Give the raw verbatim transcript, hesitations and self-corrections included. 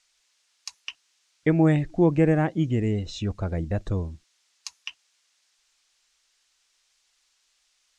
Ĩmwe kuongerera igĩrĩ ciũkaga ithatũ.